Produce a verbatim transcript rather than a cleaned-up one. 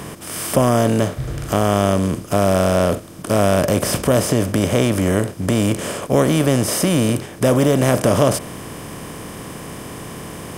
fun, um, uh, uh, expressive behavior, B, or even C, that we didn't have to hustle.